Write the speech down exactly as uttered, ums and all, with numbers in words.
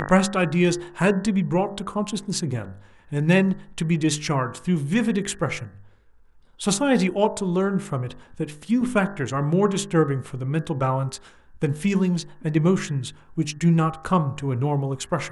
Suppressed ideas had to be brought to consciousness again, and then to be discharged through vivid expression. Society ought to learn from it that few factors are more disturbing for the mental balance than feelings and emotions which do not come to a normal expression.